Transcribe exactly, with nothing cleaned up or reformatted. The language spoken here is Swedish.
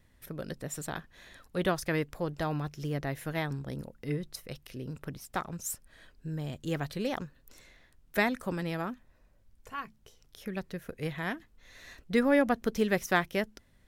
förbundet S S R. Och idag ska vi podda om att leda i förändring och utveckling på distans med Eva Thylén. Välkommen Eva. Tack. Kul att du är här. Du har jobbat på Tillväxtverket